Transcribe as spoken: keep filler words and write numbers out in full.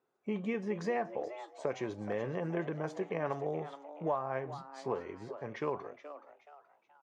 He gives examples, such as men and their domestic animals, wives, slaves, and children.